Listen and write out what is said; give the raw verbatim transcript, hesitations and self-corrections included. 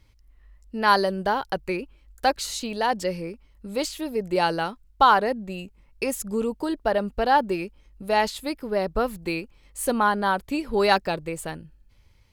ਨਾਲੰਦਾ ਅਤੇ ਤਕਸ਼ਸ਼ਿਲਾ ਜਿਹੇ ਵਿਸ਼ਵ-ਵਿਦਿਆਲਾ ਭਾਰਤ ਦੀ ਇਸ ਗੁਰੂਕੁਲ ਪਰੰਪਰਾ ਦੇ ਵੈਸ਼ਵਿਕ ਵੈਭਵ ਦੇ ਸਮਾਨਾਰਥੀ ਹੋਇਆ ਕਰਦੇ ਸਨ।